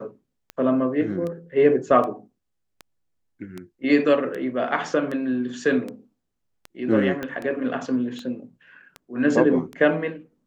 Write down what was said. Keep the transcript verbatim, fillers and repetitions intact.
فلما بيكبر هي بتساعده يقدر يبقى احسن من اللي في سنه، يقدر مم. يعمل حاجات من الاحسن من اللي في سنه. والناس اللي طبعا بتكمل